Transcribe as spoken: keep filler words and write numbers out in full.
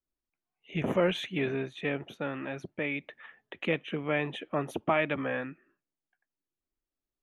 He first uses Jameson as bait to get revenge on Spider-Man.